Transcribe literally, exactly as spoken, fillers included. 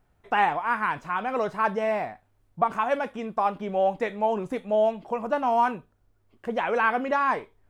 แต่ว่าอาหารเช้าแม่งก็รสชาติแย่บังคับให้มากินตอนกี่โมงเจ็ดโมงถึงสิบโมงคนเขาจะนอนขยายเวลากันไม่ได้